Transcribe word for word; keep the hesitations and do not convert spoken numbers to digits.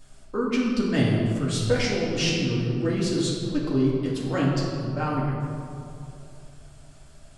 Urgent demand for special machinery raises quickly its rent and value.